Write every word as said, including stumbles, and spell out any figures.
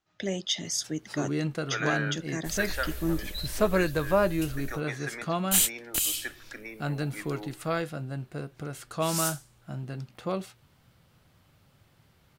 play chess with God. So we enter one eight six. To separate the values, we press this comma, and then forty-five, and then press comma, and then twelve.